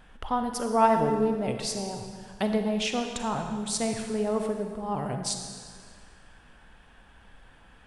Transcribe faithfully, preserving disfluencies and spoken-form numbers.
Upon its arrival we made sail, and in a short time were safely over the Barents.